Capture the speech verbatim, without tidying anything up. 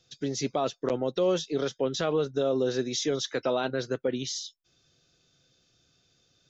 els principals promotors i responsables de les edicions catalanes de París.